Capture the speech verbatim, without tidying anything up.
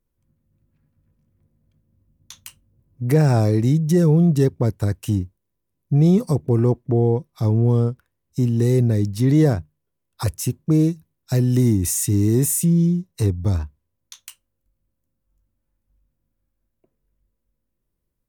Gààrí jẹ́ oúnjẹ pàtàkì ní ọ̀pọ̀lọpọ̀ àwọn ilẹ̀ Nàìjíríà àti pé a lè sè é sí ẹ̀bà.